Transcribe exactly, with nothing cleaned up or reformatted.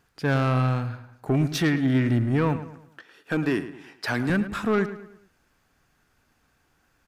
자, 공칠이일 님이요. 현디, 작년 팔월